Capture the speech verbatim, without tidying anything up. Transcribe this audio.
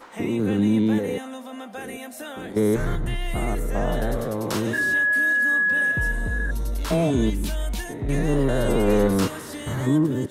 Hey, buddy, buddy, all over my body, I'm sorry. Some days I wish I could go back to you.